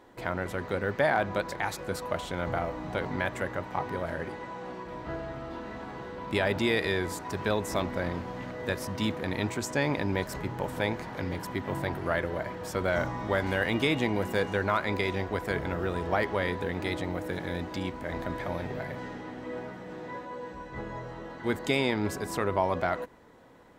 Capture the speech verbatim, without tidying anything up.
Counters are good or bad, but to ask this question about the metric of popularity. The idea is to build something that's deep and interesting and makes people think and makes people think right away. So that when they're engaging with it, they're not engaging with it in a really light way, they're engaging with it in a deep and compelling way. With games, it's sort of all about